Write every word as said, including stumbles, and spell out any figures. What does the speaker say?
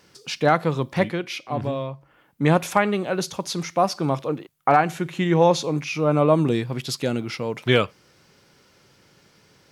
stärkere Package, mhm. aber mir hat Finding Alice trotzdem Spaß gemacht. Und allein für Keely Hawes und Joanna Lumley habe ich das gerne geschaut. Ja.